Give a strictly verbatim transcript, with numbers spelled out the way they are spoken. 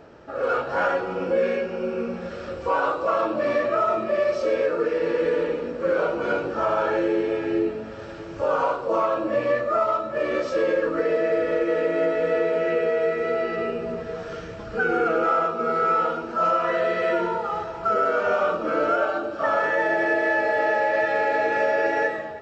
แผ่นดินฝากความดีน้อมมีชีวิตเพื่อเมืองไทยฝากความดีพร้อมมีชีวิตเพื่อเมืองไทยเพื่อเมืองไทย